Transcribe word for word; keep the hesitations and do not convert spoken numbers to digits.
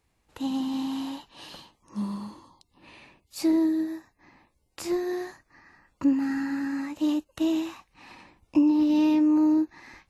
手につつまれて眠